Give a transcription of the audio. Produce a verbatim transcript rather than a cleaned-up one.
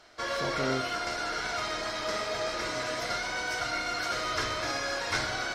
Fuckers.